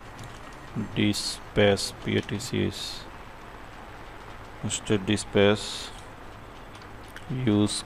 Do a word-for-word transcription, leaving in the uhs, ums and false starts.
dspace patcs, instead dspace use